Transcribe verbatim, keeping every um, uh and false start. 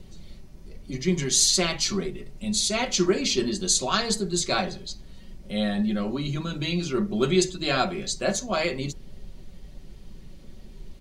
Your dreams are saturated, and saturation is the slyest of disguises. And, you know, we human beings are oblivious to the obvious. That's why it needs